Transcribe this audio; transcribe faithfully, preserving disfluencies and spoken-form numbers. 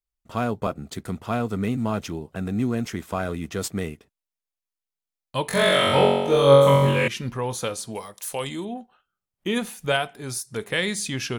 Compile button to compile the main module and the new entry file you just made. Okay, I hope the compilation process worked for you. If that is the case, you should